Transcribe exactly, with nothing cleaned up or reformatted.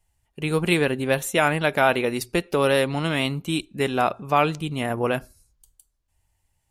Ricoprì per diversi anni la carica di ispettore ai monumenti della Val di Nievole.